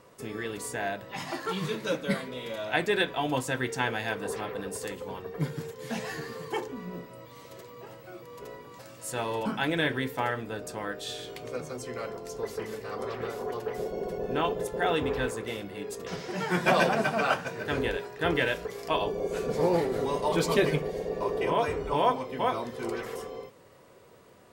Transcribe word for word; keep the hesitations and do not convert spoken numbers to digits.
me really sad. You did that during the, uh... I did it almost every time I have this weapon in stage one. So, I'm gonna refarm the torch. Is that since you're not supposed to even have it on that level? No, it's probably because the game hates me. Oh, come get it. Come get it. Uh-oh. Oh, well, just okay. kidding. Okay, oh, blame oh, what you've oh. done to it.